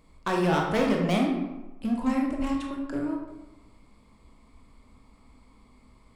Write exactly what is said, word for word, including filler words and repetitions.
"Are you afraid of men?" inquired the Patchwork Girl.